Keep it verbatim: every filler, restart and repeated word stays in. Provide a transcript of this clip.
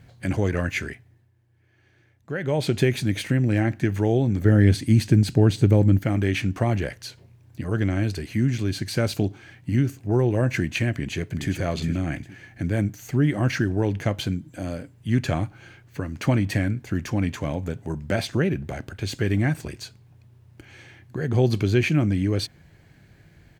and Hoyt Archery. Greg also takes an extremely active role in the various Easton Sports Development Foundation projects. He organized a hugely successful Youth World Archery Championship in two thousand nine, and then three Archery World Cups in uh, Utah from twenty ten through twenty twelve that were best rated by participating athletes. Greg holds a position on the U S